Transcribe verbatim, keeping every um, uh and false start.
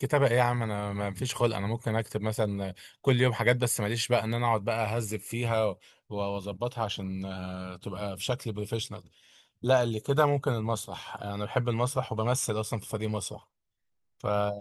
كتابة ايه يا عم؟ انا ما فيش خلق. انا ممكن اكتب مثلا كل يوم حاجات، بس ماليش بقى ان انا اقعد بقى اهذب فيها و- واظبطها عشان آه، تبقى في شكل بروفيشنال. لا، اللي كده ممكن المسرح. انا بحب المسرح وبمثل اصلا في فريق مسرح.